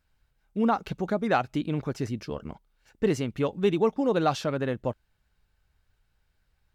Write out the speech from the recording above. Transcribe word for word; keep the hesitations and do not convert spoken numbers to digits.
Una che può capitarti in un qualsiasi giorno. Per esempio, vedi qualcuno che lascia cadere il portafoglio